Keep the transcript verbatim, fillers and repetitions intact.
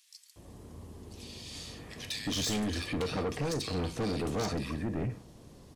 Écoutez, je suis votre avocat et pour l'instant mon devoir est de vous aider.